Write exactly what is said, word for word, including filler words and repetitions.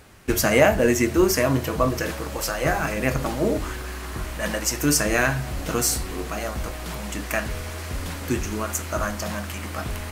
hidup saya. Dari situ saya mencoba mencari purpose saya, akhirnya ketemu, dan dari situ saya terus berupaya untuk mewujudkan tujuan serta rancangan kehidupan.